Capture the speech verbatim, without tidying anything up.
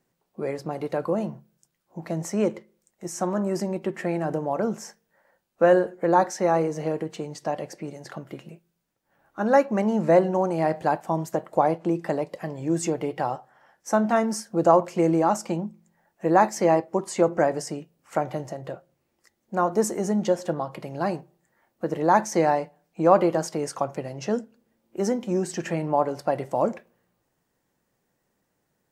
Where is my data going? Who can see it? Is someone using it to train other models? Well, Relax A I is here to change that experience completely. Unlike many well-known A I platforms that quietly collect and use your data, sometimes without clearly asking, Relax A I puts your privacy front and center. Now, this isn't just a marketing line. With Relax A I, your data stays confidential, isn't used to train models by default,